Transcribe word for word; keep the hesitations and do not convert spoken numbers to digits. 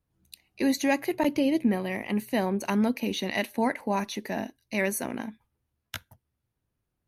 It was directed by David Miller and filmed on location at Fort Huachuca, Arizona.